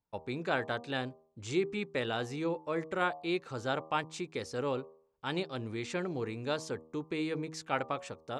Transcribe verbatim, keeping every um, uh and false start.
Shopping कार्टांतल्यान JP Palazzio ultra एक हजार पांचशीं कॅसरोल आनी अन्वेषण मोरिंगा सट्टू पेय मिक्स काडपाक शकता?